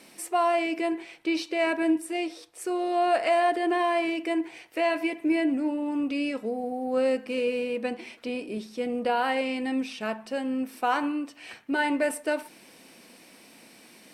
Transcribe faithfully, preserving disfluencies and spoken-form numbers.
Zweigen, die sterbend sich zur Erde neigen. Wer wird mir nun die Ruhe geben, die ich in deinem Schatten fand, mein bester